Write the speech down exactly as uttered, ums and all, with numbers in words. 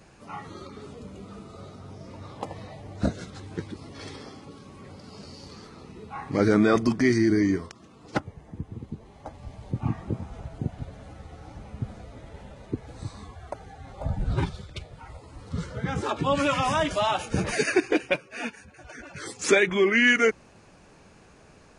Ma se ne addu ke hire yo. Pega essa pomba e joga lá embaixo. Segue o líder.